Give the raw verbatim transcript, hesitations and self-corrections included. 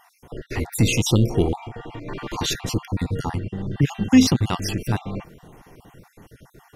继续生活，他甚至不明白人为什么要吃饭。